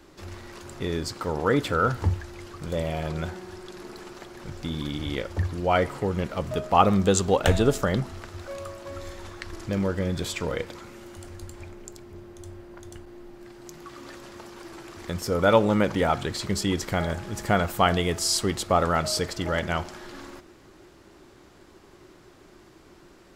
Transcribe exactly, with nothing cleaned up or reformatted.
is greater than the y coordinate of the bottom visible edge of the frame, then we're going to destroy it. And so that'll limit the objects. You can see it's kind of it's kind of finding its sweet spot around sixty right now.